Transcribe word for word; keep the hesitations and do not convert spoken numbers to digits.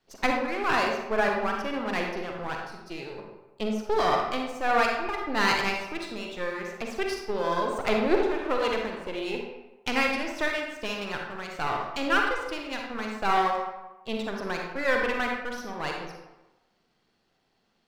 I realized what I wanted and what I didn't want to do in school. And so I came back from that and I switched majors, I switched schools, I moved to a totally different city, and I just started standing up for myself. And not just standing up for myself in terms of my career, but in my personal life as well.